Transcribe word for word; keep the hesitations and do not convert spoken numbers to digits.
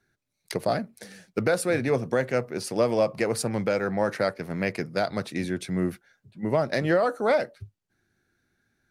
Kafai, the best way to deal with a breakup is to level up, get with someone better, more attractive, and make it that much easier to move to move on. And you are correct.